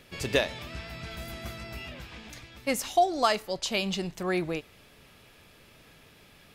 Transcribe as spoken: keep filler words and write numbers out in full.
today. His whole life will change in three weeks.